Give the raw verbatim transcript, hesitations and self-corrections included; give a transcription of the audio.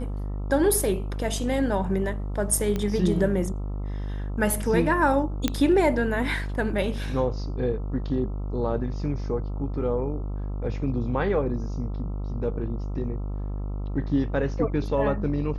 Então não sei, porque a China é enorme, né? Pode ser dividida Sim, mesmo. Mas que sim. legal. E que medo, né? Também. Nossa, é, porque lá deve ser um choque cultural, acho que um dos maiores, assim, que, que dá pra gente ter, né? Porque parece que o pessoal lá É. também não